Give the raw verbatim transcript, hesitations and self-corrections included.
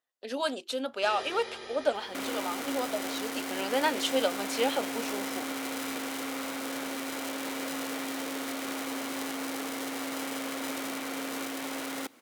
如果你真的不要，因为我等了很久嘛，那个我等了十几分钟，在那里吹冷风，其实很不舒服。